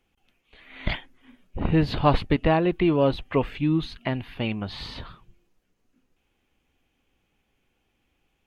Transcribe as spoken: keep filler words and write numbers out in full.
His hospitality was profuse and famous.